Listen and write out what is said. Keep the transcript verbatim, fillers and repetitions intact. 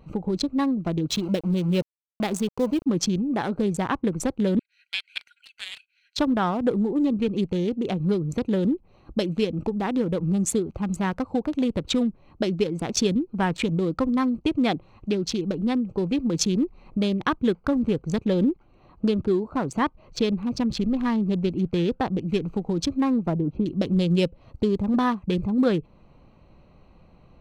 phục hồi chức năng và điều trị bệnh nghề nghiệp. Đại dịch covid mười chín đã gây ra áp lực rất lớn đến hệ thống y tế, trong đó đội ngũ nhân viên y tế bị ảnh hưởng rất lớn. Bệnh viện cũng đã điều động nhân sự tham gia các khu cách ly tập trung, bệnh viện dã chiến và chuyển đổi công năng tiếp nhận, điều trị bệnh nhân covid mười chín nên áp lực công việc rất lớn. Nghiên cứu khảo sát trên hai trăm chín mươi hai nhân viên y tế tại Bệnh viện Phục hồi chức năng và điều trị bệnh nghề nghiệp từ tháng ba đến tháng mười.